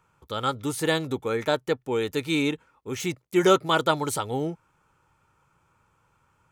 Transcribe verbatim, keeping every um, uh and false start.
जेवतना दुसऱ्यांक धुकळटात तें पळयतकीर अशी तिडक मारता म्हूण सांगूं.